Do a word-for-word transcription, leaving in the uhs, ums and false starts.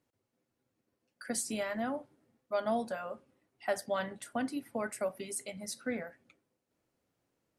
Cristiano Ronaldo has won twenty-four trophies in his career.